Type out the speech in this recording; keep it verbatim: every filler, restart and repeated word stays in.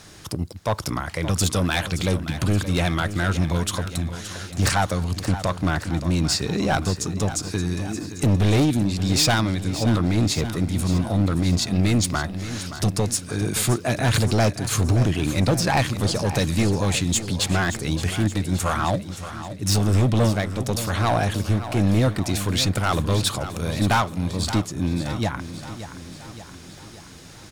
om contact te maken. En dat is dan eigenlijk leuk. Die brug die hij maakt naar zijn boodschap toe, die gaat over het contact maken met mensen. Ja, dat, dat uh, een beleving die je samen met een ander mens hebt en die van een ander mens een mens maakt, dat dat uh, voor, uh, eigenlijk leidt tot verbroedering. En dat is eigenlijk wat je altijd wil als je een speech maakt en je begint met een verhaal. Het is altijd heel belangrijk dat dat verhaal eigenlijk heel kenmerkend is voor de centrale boodschap. Uh, en daarom was dit een, uh, ja...